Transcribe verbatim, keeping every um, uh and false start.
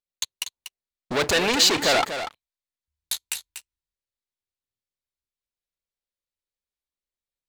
watannin shekara,